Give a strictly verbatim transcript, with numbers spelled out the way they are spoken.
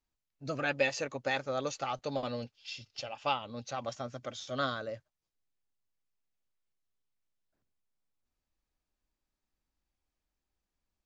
dovrebbe essere coperta dallo Stato, ma non ci- ce la fa, non c'ha abbastanza personale.